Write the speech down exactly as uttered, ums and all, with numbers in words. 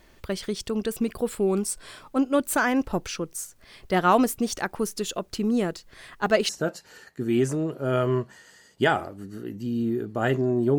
Sprechrichtung des Mikrofons und nutze einen Popschutz. Der Raum ist nicht akustisch optimiert, aber ich... gewesen, ähm, ja, die beiden Jungs